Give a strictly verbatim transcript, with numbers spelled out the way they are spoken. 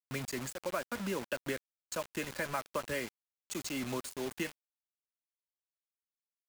Minh Chính sẽ có bài phát biểu đặc biệt trong phiên khai mạc toàn thể, chủ trì một số phiên